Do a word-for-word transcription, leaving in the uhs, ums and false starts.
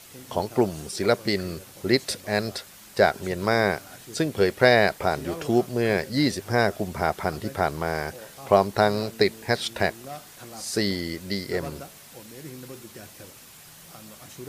ของกลุ่มศิลปิน Lit Ant จากเมียนมาซึ่งเผยแพร่ผ่าน YouTube เมื่อ ยี่สิบห้า กุมภาพันธ์ที่ผ่านมาพร้อมทั้งติดแฮชแท็ก ซี ดี เอ็ม